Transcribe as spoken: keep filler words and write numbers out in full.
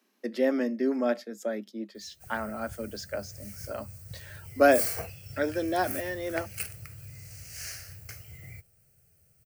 the gym and do much. It's like you just, I don't know, I feel disgusting. So, but other than that, man, you know,